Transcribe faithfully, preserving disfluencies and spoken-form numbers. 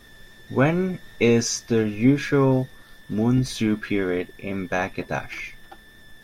When is the usual monsoon period in Bangladesh?